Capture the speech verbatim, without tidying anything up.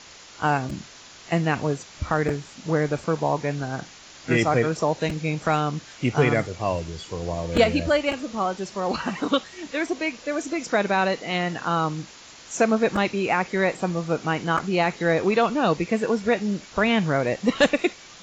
Um, and that was part of where the Furbolg and the yeah, soccer soul thing came from. He played um, anthropologist for a while there. Yeah, he yeah. played anthropologist for a while. there was a big there was a big spread about it, and um, some of it might be accurate, some of it might not be accurate. We don't know because it was written. Bran wrote it.